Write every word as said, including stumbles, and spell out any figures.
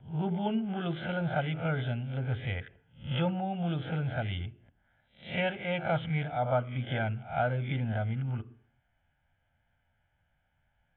गुबुन मुलुगसोलोंसालिफोरजों लोगोसे जम्मू मुलुगसोलोंसालि, शेर-ए-काश्मीर आबाद बिगियान आरो बिरोंदामिन मुलुग